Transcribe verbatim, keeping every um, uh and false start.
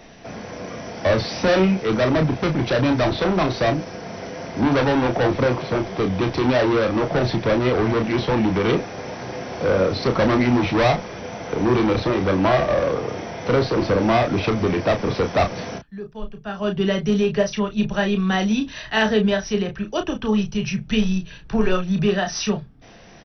Et celle également du peuple tchadien dans son ensemble. Nous avons nos confrères qui sont détenus ailleurs, nos concitoyens aujourd'hui sont libérés. Euh, C'est quand même une joie. Nous remercions également euh, très sincèrement le chef de l'État pour cet acte. Le porte-parole de la délégation Ibrahim Mali a remercié les plus hautes autorités du pays pour leur libération.